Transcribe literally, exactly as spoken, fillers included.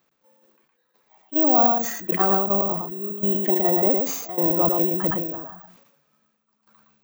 He was the uncle of Rudy Fernandez and Robin Padilla.